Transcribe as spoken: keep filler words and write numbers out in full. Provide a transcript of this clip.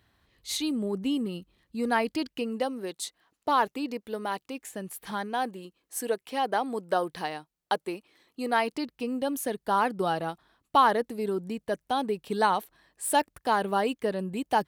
ਸ਼੍ਰੀ ਮੋਦੀ ਨੇ United Kingdom ਵਿੱਚ ਭਾਰਤੀ diplomatic ਸੰਸਥਾਨਾਂ ਦੀ ਸੁਰੱਖਿਆ ਦਾ ਮੁੱਦਾ ਉਠਾਇਆ ਅਤੇ ਯੂਨਾਈਟਿਡ ਕਿੰਗਡਮ ਸਰਕਾਰ ਦੁਆਰਾ ਭਾਰਤ ਵਿਰੋਧੀ ਤੱਤਾਂ ਦੇ ਖਿਲਾਫ ਸਖ਼ਤ ਕਾਰਵਾਈ ਕਰਨ ਦੀ ਤਾਕੀਦ ਕੀਤੀ।